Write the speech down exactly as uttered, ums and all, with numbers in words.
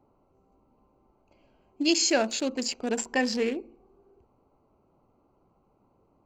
Еще шуточку расскажи.